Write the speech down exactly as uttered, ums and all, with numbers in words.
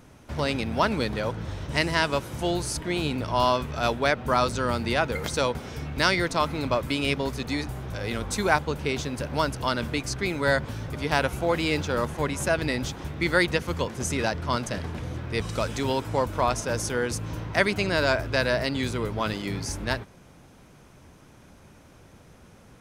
playing in one window and have a full screen of a web browser on the other. So now you're talking about being able to do uh, you know, two applications at once on a big screen, where if you had a forty inch or a forty-seven inch, it'd be very difficult to see that content. They've got dual core processors, everything that a, that an end user would want to use. And that